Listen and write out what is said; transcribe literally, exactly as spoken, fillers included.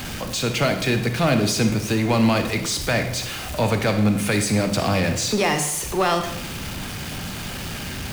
What attracted the kind of sympathy one might expect of a government facing up to I S? Yes, well,